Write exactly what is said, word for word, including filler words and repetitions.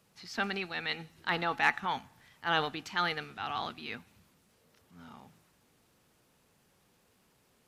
to so many women I know back home, and I will be telling them about all of you. Oh.